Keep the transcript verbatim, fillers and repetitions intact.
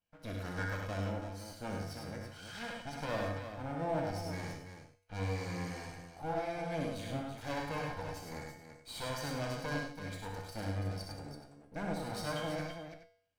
じゃあ、方のそうですよね。ですから、このままですね、えー、こういうね、自分の体験とかですね、幸せになりたいっていう人がたくさんいるんですけど、でもその最初に